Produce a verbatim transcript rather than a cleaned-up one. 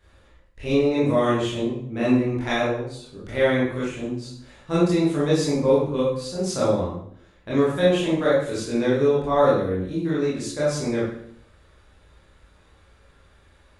Painting and varnishing, mending paddles, repairing cushions, hunting for missing boat hooks, and so on, and were finishing breakfast in their little parlor and eagerly discussing their